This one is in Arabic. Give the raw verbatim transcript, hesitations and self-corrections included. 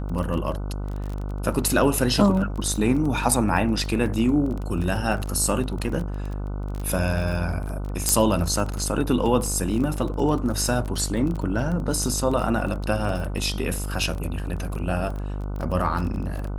بره الارض. فكنت في الاول فرشه كلها اه بورسلين، وحصل معايا المشكله دي وكلها اتكسرت وكده. فالصاله نفسها اتكسرت، الاوض السليمه، فالاوض نفسها بورسلين كلها، بس الصاله انا قلبتها اتش دي اف خشب، يعني خليتها كلها عباره عن